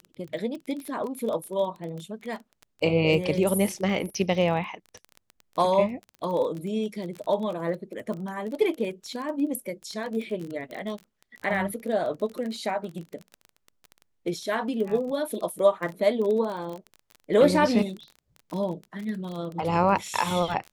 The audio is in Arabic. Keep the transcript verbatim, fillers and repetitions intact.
كانت اغاني بتنفع قوي في الافراح، انا مش فاكره. آه كان اه ليه اغنيه س- اسمها انتي بغية واحد، اه فاكراها؟ آه، دي كانت قمر على فكره. طب ما على فكره كانت شعبي، بس كانت شعبي حلو يعني. انا انا على اه فكره بكره الشعبي جدا. الشعبي اللي هو في الافراح، عارفاه اللي هو اللي هو شعبي. المزفر. اه انا ما الهوا بطيقوش. هو